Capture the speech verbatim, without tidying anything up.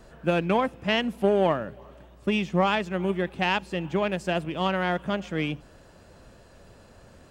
The North Penn Four. Please rise and remove your caps and join us as we honor our country.